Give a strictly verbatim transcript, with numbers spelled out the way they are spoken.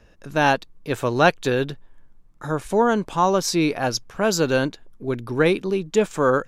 that, if elected, her foreign policy as president would greatly differ